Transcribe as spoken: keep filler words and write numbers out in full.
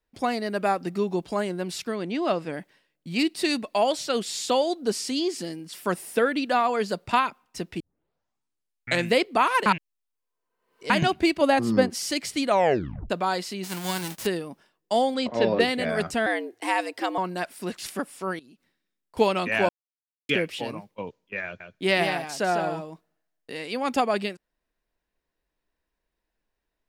complaining about the Google Play and them screwing you over. YouTube also sold the seasons for thirty dollars a pop to people. And they bought it. I know people that spent sixty dollars to buy season one and two, only to oh, then yeah. in return have it come on Netflix for free, quote unquote. Yeah, subscription. Yeah, quote unquote. Yeah. Yeah, yeah so, so you want to talk about getting